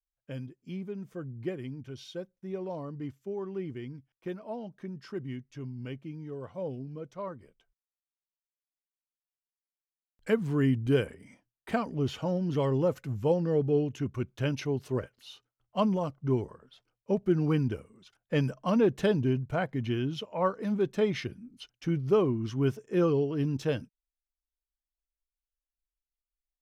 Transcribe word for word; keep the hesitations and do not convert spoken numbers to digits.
and even forgetting to set the alarm before leaving can all contribute to making your home a target. Every day, countless homes are left vulnerable to potential threats. Unlocked doors, open windows, and unattended packages are invitations to those with ill intent.